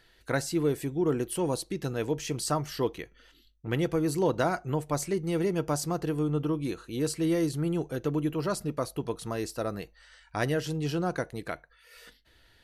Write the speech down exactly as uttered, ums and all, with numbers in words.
Красивая фигура, лицо воспитанное, в общем, сам в шоке. Мне повезло, да, но в последнее время посматриваю на других. Если я изменю, это будет ужасный поступок с моей стороны. А не жена как-никак.